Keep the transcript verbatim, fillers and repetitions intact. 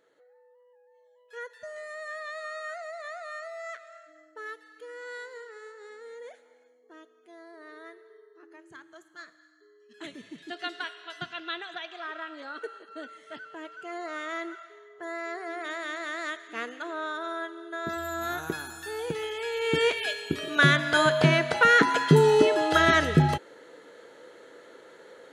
Pakan, pakan satus Pak. Tukang pakan manuk saiki larang ya. Pakan, pakan ono. Manuk